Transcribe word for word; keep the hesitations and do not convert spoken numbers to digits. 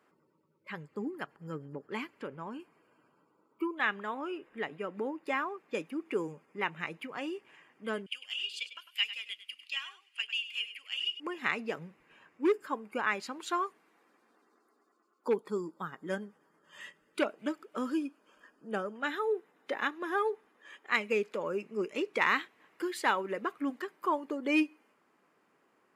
Thằng Tú ngập ngừng một lát rồi nói, chú Nam nói là do bố cháu và chú Trường làm hại chú ấy, nên chú ấy sẽ bắt cả gia đình chúng cháu phải đi theo chú ấy mới hả giận, quyết không cho ai sống sót. Cô Thư òa lên, trời đất ơi, nợ máu, trả máu, ai gây tội người ấy trả, cớ sao lại bắt luôn các con tôi đi.